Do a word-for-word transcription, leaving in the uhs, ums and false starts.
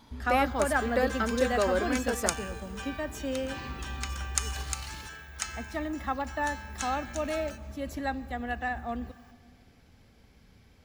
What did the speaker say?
খাওয়ার পরে আপনাদেরকে ঘুরে দেখাবো রিসোর্টটা কিরকম। ঠিক আছে, অ্যাকচুয়ালি আমি খাবারটা খাওয়ার পরে চেয়েছিলাম ক্যামেরাটা অন